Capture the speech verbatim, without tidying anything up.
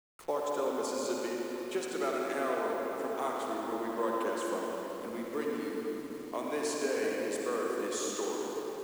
Clarksdale, Mississippi, just about an hour from Oxford, where we broadcast from, and we bring you, on this day, his birth, his story.